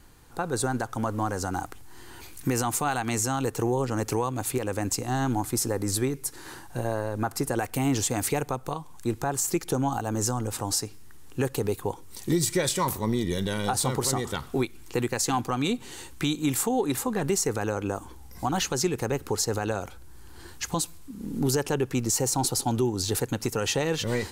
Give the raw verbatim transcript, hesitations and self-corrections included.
Pas besoin d'accommodement raisonnable. Mes enfants à la maison, les trois, j'en ai trois, ma fille elle a vingt et un, mon fils il a dix-huit, euh, ma petite elle a quinze, je suis un fier papa. Ils parlent strictement à la maison le français, le québécois. L'éducation en premier, dans à cent pour cent. Premier temps. Oui, l'éducation en premier. Puis il faut, il faut garder ces valeurs-là. On a choisi le Québec pour ses valeurs. Je pense que vous êtes là depuis mille sept cent soixante-douze. J'ai fait mes petites recherches. Oui.